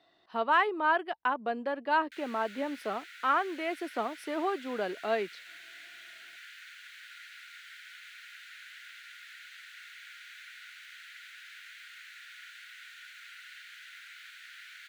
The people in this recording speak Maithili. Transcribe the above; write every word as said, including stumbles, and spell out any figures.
हवाई मार्ग आ बन्दरगाह के माध्यमसँ आन देशसँ सेहो जुड़ल अछि।